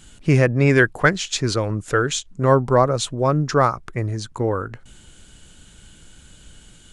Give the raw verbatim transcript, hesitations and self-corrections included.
He had neither quenched his own thirst, nor brought us one drop in his gourd.